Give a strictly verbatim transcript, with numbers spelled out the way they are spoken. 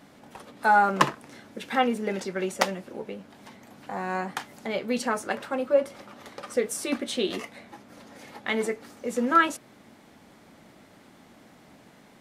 um, which apparently is a limited release, I don't know if it will be. Uh, and it retails at like twenty quid, so it's super cheap, and is a, is a nice